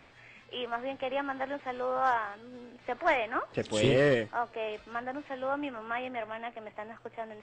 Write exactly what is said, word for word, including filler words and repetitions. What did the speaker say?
Y más bien quería mandarle un saludo a... ¿Se puede, no? Se puede. Sí. Ok, mandar un saludo a mi mamá y a mi hermana que me están escuchando en